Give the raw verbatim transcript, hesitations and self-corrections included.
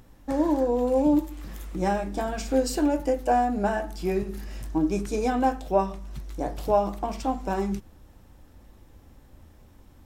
Oh, il y a qu'un cheveu sur la tête à Mathieu. On dit qu'il y en a trois. Il y a trois en Champagne.